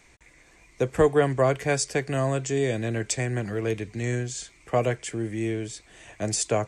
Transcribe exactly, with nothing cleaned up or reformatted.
The program broadcasts technology and entertainment-related news, product reviews, and stock